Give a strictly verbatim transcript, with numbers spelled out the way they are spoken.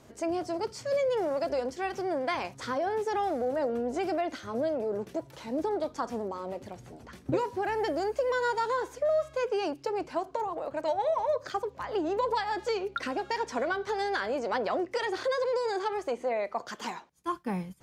매칭해주고 추리닝 룩에도 연출을 해줬는데 자연스러운 몸의 움직임을 담은 이 룩북 감성조차 저는 마음에 들었습니다. 이 브랜드 눈팅만 하다가 슬로우 스테디에 입점이 되었더라고요. 그래서 어, 어 가서 빨리 입어봐야지. 가격대가 저렴한 편은 아니지만 영끌에서 하나 정도는 사볼 수 있을 것 같아요. Stalkers.